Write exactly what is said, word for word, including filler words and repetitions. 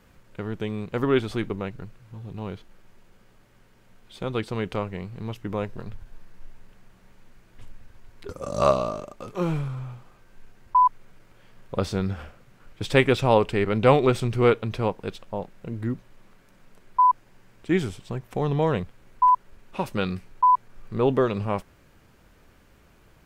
Everything, everybody's asleep but Blackburn. What's that noise? Sounds like somebody talking. It must be Blackburn. Uh. Listen, just take this holotape and don't listen to it until it's all a goop. Jesus, it's like four in the morning. Hoffman, Milburn and Hoffman.